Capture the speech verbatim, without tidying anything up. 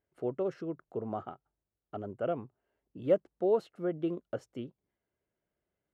photo shoot कुर्मः अनन्तरं यत् पोस्ट् वेड्डिङ्ग् अस्ति